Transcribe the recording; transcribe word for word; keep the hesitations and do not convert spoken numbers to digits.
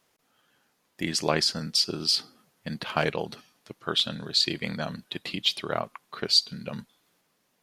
These licenses entitled the person receiving them to teach throughout Christendom.